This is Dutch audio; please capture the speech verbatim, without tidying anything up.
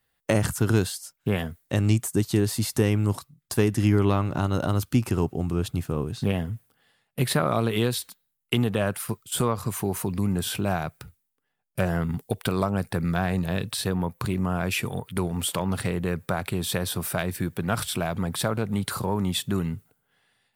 echte rust. Yeah. En niet dat je systeem nog twee, drie uur lang aan het, aan het piekeren op onbewust niveau is. Ja. Yeah. Ik zou allereerst inderdaad voor, zorgen voor voldoende slaap. Um, op de lange termijn, hè, het is helemaal prima als je door omstandigheden een paar keer zes of vijf uur per nacht slaapt, maar ik zou dat niet chronisch doen.